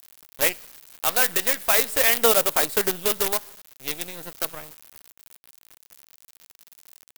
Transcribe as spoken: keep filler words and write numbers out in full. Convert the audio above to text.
Right. अगर digit five से and हो रहा तो फाइव से डिविजिबल तो हुआ, ये भी नहीं हो सकता प्राइम।